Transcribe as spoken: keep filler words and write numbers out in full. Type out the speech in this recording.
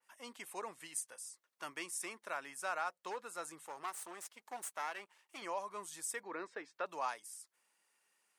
em que foram vistas. Também centralizará todas as informações que constarem em órgãos de segurança estaduais.